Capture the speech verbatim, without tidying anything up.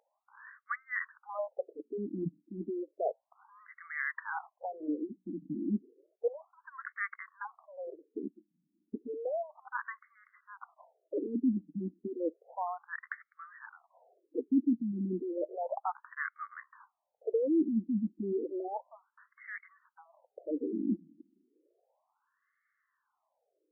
When you explore the kitchen and see the effects of America on the citizens, it also looks back at nineteen eighty-six. If you know other years ago, it wasn't a considered quasi explosion. The people who remember it led up to that moment. Today, you can see it now hosts church and snow.